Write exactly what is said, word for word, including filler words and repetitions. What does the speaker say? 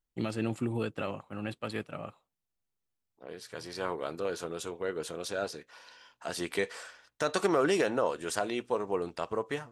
y más en un flujo de trabajo, en un espacio de trabajo. No, es que así sea jugando, eso no es un juego, eso no se hace. Así que, tanto que me obligan, no, yo salí por voluntad propia,